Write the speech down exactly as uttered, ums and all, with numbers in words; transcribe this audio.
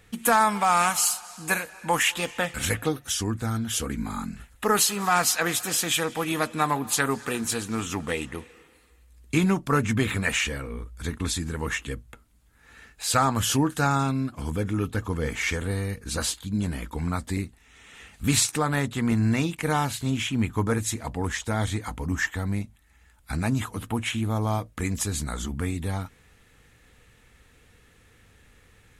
Vítám vás, drboštěpe, řekl sultán Solimán. Prosím vás, abyste se šel podívat na mou dceru princeznu Zubejdu. Inu, proč bych nešel, řekl si drvoštěp. Sám sultán ho vedl do takové šeré, zastíněné komnaty, vystlané těmi nejkrásnějšími koberci a polštáři a poduškami, a na nich odpočívala princezna Zubejda